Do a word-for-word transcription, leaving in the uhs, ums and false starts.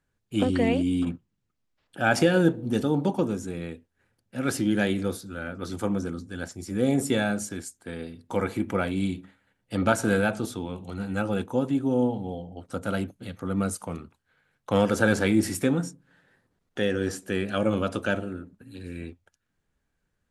Ok, Y hacía de, de todo un poco, desde recibir ahí los, la- los informes de, los, de las incidencias, este, corregir por ahí en base de datos o, o en algo de código, o, o tratar ahí eh, problemas con, con otras áreas ahí de sistemas. Pero este, ahora me va a tocar eh,